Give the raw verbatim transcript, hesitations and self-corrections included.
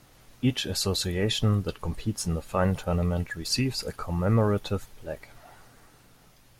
Each association that competes in the final tournament receives a commemorative plaque.